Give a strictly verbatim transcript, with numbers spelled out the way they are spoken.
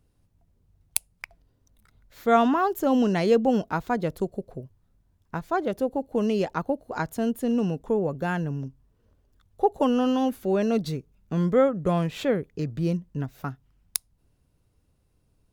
From mountain mu na yɛbɔ Afadjato Koko. Afadjato Koko no yɛ akoko atenten no mu koro wɔ Ghana mu. Koko no no foe no gye mber dɔnhwer ebien na fa.